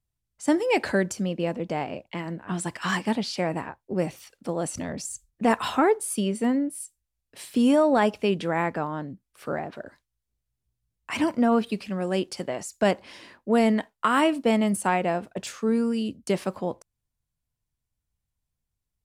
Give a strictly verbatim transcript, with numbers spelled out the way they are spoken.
Something occurred to me the other day, and I was like, oh, I got to share that with the listeners. That hard seasons feel like they drag on forever. I don't know if you can relate to this, but when I've been inside of a truly difficult